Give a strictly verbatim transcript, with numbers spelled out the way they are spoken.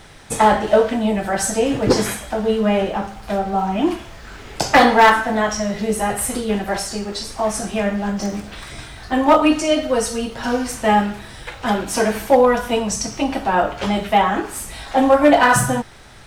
at the Open University, which is a wee way up the line, and Ralph Bonetta, who's at City University, which is also here in London. And what we did was we posed them um, sort of four things to think about in advance, and we're going to ask them